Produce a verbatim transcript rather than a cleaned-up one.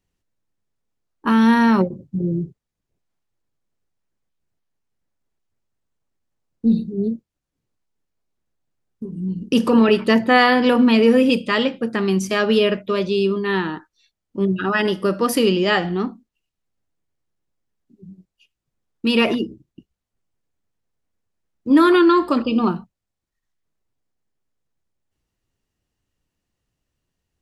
Ah, ok. Ujú. Y como ahorita están los medios digitales, pues también se ha abierto allí una, un abanico de posibilidades, ¿no? Mira, y no, no, no, continúa.